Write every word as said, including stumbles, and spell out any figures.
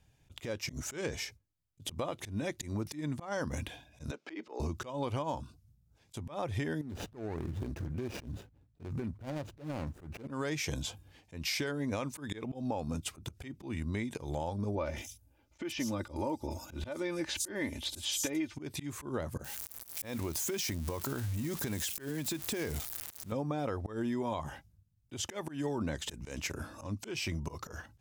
Catching fish, it's about connecting with the environment and the people who call it home. It's about hearing the stories and traditions that have been passed down for generations and sharing unforgettable moments with the people you meet along the way. Fishing like a local is having an experience that stays with you forever. And with Fishing Booker, you can experience it too, no matter where you are. Discover your next adventure on Fishing Booker.